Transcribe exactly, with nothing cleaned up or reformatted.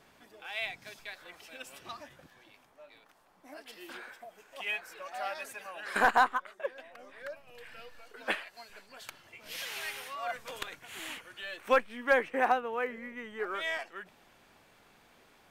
Oh yeah, Coach got some for you. Kids, don't try this at home. We're good. Put you back out of the way, you can get right.